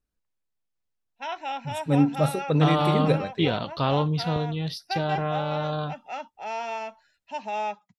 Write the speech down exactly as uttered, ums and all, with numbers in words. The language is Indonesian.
Harus men- masuk peneliti juga Uh, berarti ya. ya, kalau misalnya secara